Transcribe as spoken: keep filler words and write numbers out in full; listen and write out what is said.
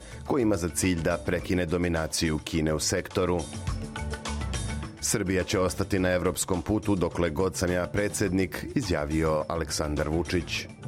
koji ima za cilj da prekine dominaciju Kine u sektoru. Srbija će ostati na evropskom putu dokle god sam ja predsjednik, izjavio Aleksandar Vučić.